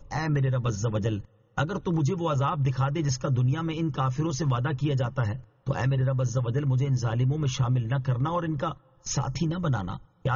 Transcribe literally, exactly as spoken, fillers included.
ऐ मेरे रब अज़्ज़ वजल, अगर तू मुझे वो अजाब दिखा दे जिसका दुनिया में इन काफिरों से वादा किया जाता है, तो ऐ मेरे रब अज़्ज़ वजल मुझे इन जालिमों में शामिल न करना और इनका साथी न बनाना।